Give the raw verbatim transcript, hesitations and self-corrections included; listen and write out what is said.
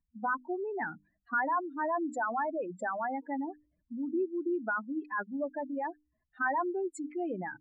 ᱵᱟᱠᱚ ᱢᱮᱱᱟ ᱦᱟᱲᱟᱢ ᱦᱟᱲᱟᱢ ᱡᱟᱶᱟᱭ ᱨᱮ ᱡᱟᱶᱟᱭ ᱟᱠᱟᱱᱟ, ᱵᱩᱰᱷᱤ ᱵᱩᱰᱷᱤ ᱵᱟᱹᱦᱩᱭ ᱟᱹᱜᱩ ᱟᱠᱟᱫᱮᱭᱟ, ᱦᱟᱲᱟᱢ ᱫᱚᱭ ᱪᱤᱠᱟᱹᱭᱮᱱᱟ?